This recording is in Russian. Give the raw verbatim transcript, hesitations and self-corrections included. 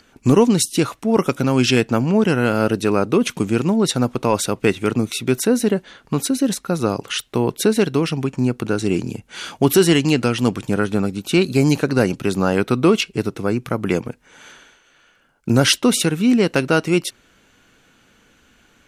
Но ровно с тех пор, как она уезжает на море, родила дочку, вернулась, она пыталась опять вернуть к себе Цезаря, но Цезарь сказал, что Цезарь должен быть не подозрение. У Цезаря не должно быть нерожденных детей, я никогда не признаю эту дочь, это твои проблемы. На что Сервилия тогда ответила: